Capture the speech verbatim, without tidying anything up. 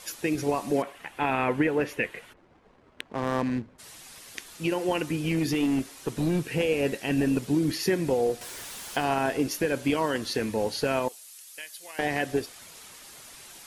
things a lot more uh, realistic. Um, you don't want to be using the blue pad and then the blue symbol uh, instead of the orange symbol. So that's why I had this